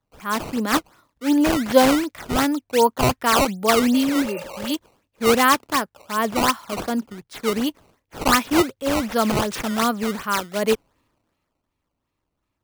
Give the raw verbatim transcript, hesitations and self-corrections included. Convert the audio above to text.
साथीमा उनले जैन खान कोकाका बहिनीले पनि हेरातका ख्वाजा हसनकी छोरी साहिब ए जमालसँग विवाह गरे।